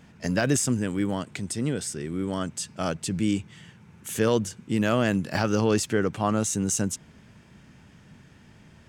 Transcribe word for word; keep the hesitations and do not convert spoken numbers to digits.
And that is something that we want continuously. We want uh, to be filled, you know, and have the Holy Spirit upon us in the sense